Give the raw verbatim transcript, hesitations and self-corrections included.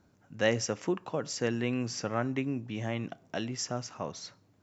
there is a food court selling serunding behind Alisa's house